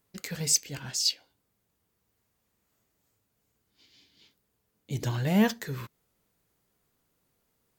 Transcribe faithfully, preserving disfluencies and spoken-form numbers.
quelques respirations. Et dans l'air que vous